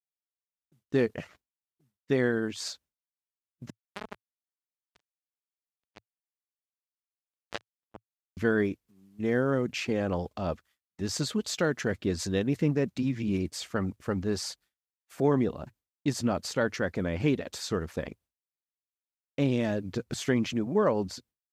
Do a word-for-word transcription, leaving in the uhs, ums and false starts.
there, there's very narrow channel of this is what Star Trek is, and anything that deviates from from this formula is not Star Trek, and I hate it, sort of thing. And Strange New Worlds